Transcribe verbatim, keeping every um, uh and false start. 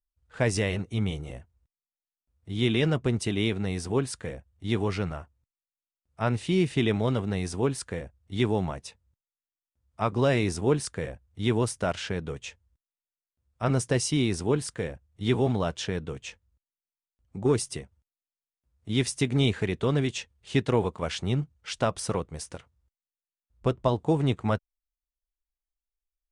хозяин имения. Елена Пантелеевна Извольская, его жена. Анфия Филимоновна Извольская, его мать. Аглая Извольская, его старшая дочь. Анастасия Извольская, его младшая дочь. Гости. Евстигней Харитонович Хитрова-Квашнин, штабс-ротмистр. Подполковник Мат